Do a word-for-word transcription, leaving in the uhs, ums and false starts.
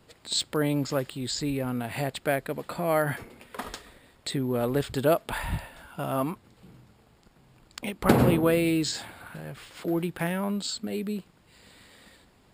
springs like you see on the hatchback of a car to uh, lift it up. Um, it probably weighs uh, forty pounds maybe.